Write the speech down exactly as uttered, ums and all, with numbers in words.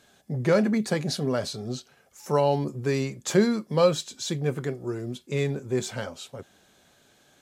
going to be taking some lessons from the two most significant rooms in this house.